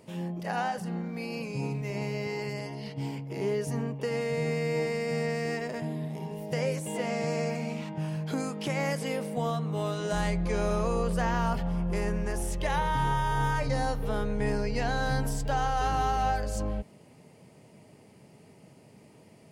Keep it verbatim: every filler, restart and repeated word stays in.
doesn't mean it isn't there. If they say, who cares if one more light goes out in the sky of a million stars?